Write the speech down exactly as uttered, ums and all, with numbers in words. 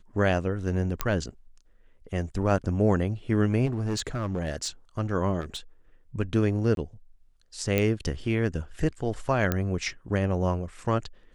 rather than in the present, and throughout the morning he remained with his comrades, under arms, but doing little, save to hear the fitful firing which ran along a front